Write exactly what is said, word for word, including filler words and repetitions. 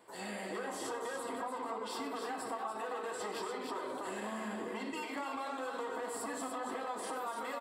Eu sou Deus que falo contigo desta maneira, desse jeito. Me liga, mano, eu preciso de um relacionamento.